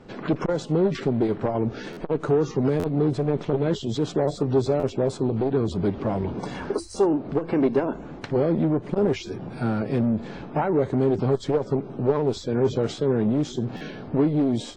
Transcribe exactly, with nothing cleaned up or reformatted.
Depressed moods can be a problem. And of course, romantic moods and inclinations, just loss of desires, loss of libido is a big problem. So what can be done? Well, you replenish it. Uh, and I recommend at the Hotze Health and Wellness Center, as our center in Houston, we use